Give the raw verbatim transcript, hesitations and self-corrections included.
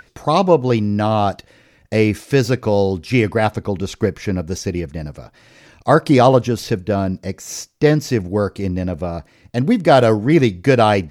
probably not a physical, geographical description of the city of Nineveh. Archaeologists have done extensive work in Nineveh, and we've got a really good idea